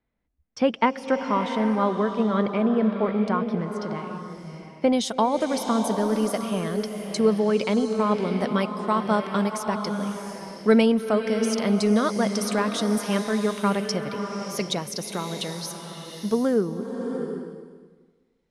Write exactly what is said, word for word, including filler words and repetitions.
Take extra caution while working on any important documents today. Finish all the responsibilities at hand to avoid any problem that might crop up unexpectedly. Remain focused and do not let distractions hamper your productivity, suggest astrologers. Blue.